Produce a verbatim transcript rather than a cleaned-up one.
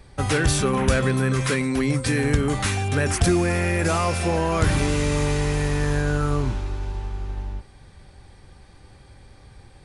So every little thing we do, let's do it all for him.